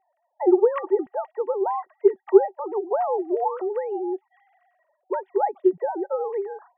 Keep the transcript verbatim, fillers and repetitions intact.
and willed himself to relax his grip on the well-worn reins, much like he'd done earlier.